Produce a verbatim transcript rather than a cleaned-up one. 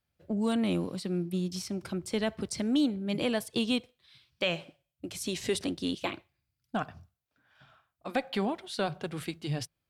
ugerne jo, som vi ligesom kom tættere på termin, men ellers ikke, da man kan sige, fødslen gik i gang. Nej. Og hvad gjorde du så, da du fik de her